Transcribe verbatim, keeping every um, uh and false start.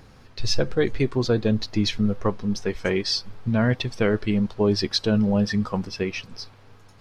To separate people's identities from the problems they face, narrative therapy employs externalizing conversations.